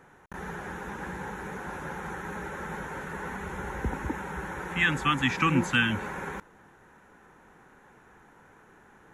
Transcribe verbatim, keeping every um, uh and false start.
vierundzwanzig Stunden Zellen.